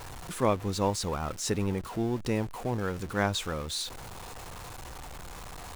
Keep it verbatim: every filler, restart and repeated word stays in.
Frog was also out, sitting in a cool, damp corner of the grass rows.